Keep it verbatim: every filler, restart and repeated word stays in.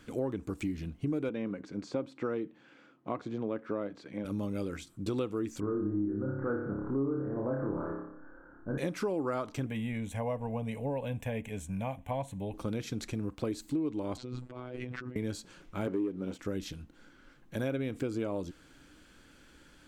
organ perfusion, hemodynamics, and substrate, oxygen electrolytes, and among others, delivery through the administration of fluid and electrolytes. An enteral route can be used. However, when the oral intake is not possible, clinicians can replace fluid losses by intravenous I V administration. Anatomy and physiology.